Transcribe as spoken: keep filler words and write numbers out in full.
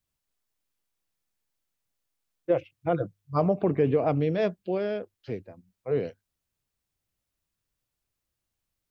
Ya, dale, vamos porque yo, a mí me puede, sí, también. Muy bien.